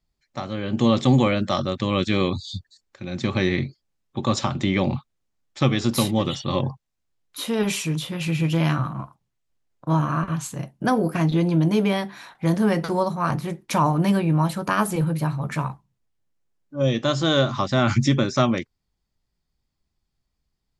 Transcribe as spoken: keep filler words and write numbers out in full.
打的人多了，中国人打的多了就可能就会不够场地用了，特别是周末的时候。确实确实是这样。哇塞，那我感觉你们那边人特别多的话，就是找那个羽毛球搭子也会比较好找。对，但是好像基本上每